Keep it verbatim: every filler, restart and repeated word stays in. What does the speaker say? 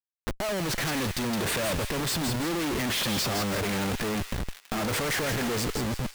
that one was kind of doomed to fail, but there were some really interesting songwriting on the tape. Uh, the first record was